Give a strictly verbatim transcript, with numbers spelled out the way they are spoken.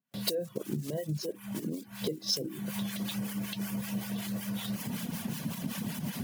Mads Mikkelsen.